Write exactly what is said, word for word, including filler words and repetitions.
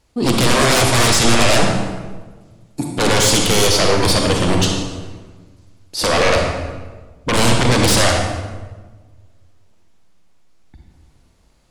y que no realiza en nada, pero sí que es algo que se aprecia mucho, se valora, por lo menos por donde sea.